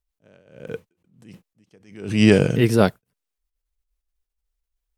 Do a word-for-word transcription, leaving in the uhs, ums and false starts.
euh, des, des catégories. Euh... Exact.